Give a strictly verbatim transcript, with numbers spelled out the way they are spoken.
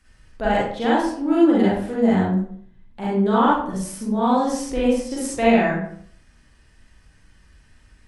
but just room enough for them and not the smallest space to spare.